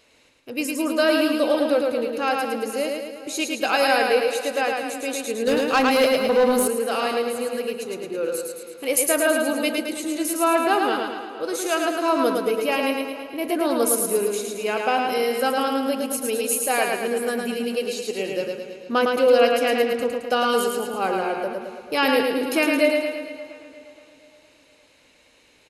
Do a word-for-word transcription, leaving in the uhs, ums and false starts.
Biz, Biz burada yılda on dört günlük tatilimizi bir şekilde ayarlayıp işte belki üç beş gününü anne babamızın ya da ailemizin yanında geçirebiliyoruz. Hani eskiden biraz gurbetlik düşüncesi vardı ama o da şu anda kalmadı pek. Yani neden olmasın diyorum şimdi ya. Ben e, zamanında gitmeyi isterdim. En azından dilini geliştirirdim. Maddi olarak kendimi top, daha hızlı toparlardım. Yani ülkemde